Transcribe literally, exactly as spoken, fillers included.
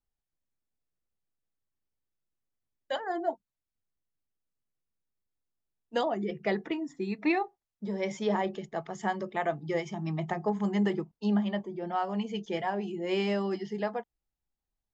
No, no, no. No, y es que al principio yo decía, ay, ¿qué está pasando? Claro, yo decía, a mí me están confundiendo. Yo, imagínate, yo no hago ni siquiera video, yo soy la persona.